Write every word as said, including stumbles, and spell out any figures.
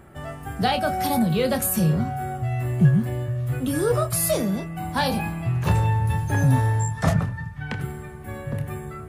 外国からの留学生よ。ん？留学生？入る。